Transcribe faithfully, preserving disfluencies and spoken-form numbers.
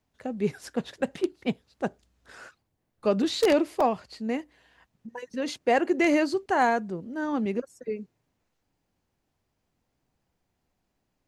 cabeça, que eu acho que da pimenta. Por causa do cheiro forte, né? Mas eu espero que dê resultado. Não, amiga, eu sei.